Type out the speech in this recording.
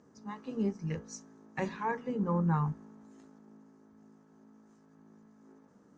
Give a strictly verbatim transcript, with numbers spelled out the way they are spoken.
Smacking his lips. I hardly know now.